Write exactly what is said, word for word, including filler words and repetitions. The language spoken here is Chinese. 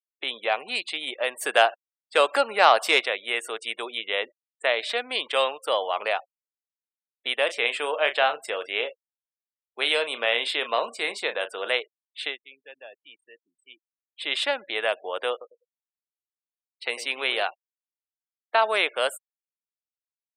并洋溢之意恩赐的，就更要借着耶稣基督一人，在生命中做王了。彼得前书二章九节，唯有你们是蒙拣选的族类，是新增的祭司体系，是圣别的国度。诚心喂养，大卫和